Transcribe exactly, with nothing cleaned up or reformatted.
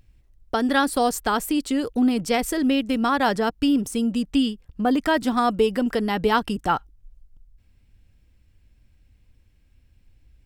पंदरां सौ सतासी च, उ'नें जैसलमेर दे म्हाराजा भीम सिंह दी धीऽ मलिका जहां बेगम कन्नै ब्याह् कीता।